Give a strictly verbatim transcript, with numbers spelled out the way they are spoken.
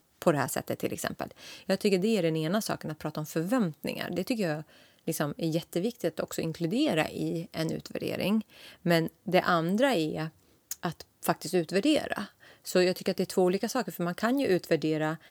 på det här sättet till exempel. Jag tycker det är den ena saken, att prata om förväntningar. Det tycker jag liksom är jätteviktigt att också inkludera i en utvärdering. Men det andra är att faktiskt utvärdera. Så jag tycker att det är två olika saker, för man kan ju utvärdera